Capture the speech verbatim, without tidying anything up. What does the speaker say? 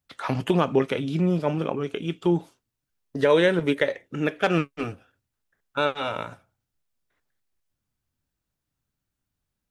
Kamu tuh nggak boleh kayak gini, kamu tuh nggak boleh kayak gitu. Jauhnya lebih kayak neken. Ah,